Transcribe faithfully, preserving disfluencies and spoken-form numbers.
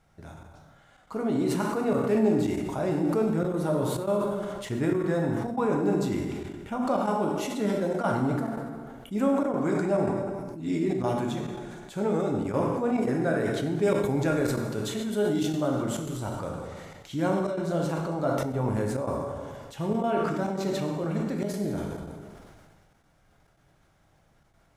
그러면 이 사건이 어땠는지, 과연 인권 변호사로서 제대로 된 후보였는지 평가하고 취재해야 되는 거 아닙니까? 이런 거는 왜 그냥 놔두지? 저는 여권이 옛날에 김대엽 공작에서부터 최주선 이십만 불 수수 사건, 기양건설 사건 같은 경우 해서 정말 그 당시에 정권을 획득했습니다.